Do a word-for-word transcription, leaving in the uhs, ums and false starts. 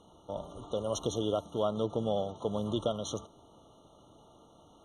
Tenemos que seguir actuando como, como indican esos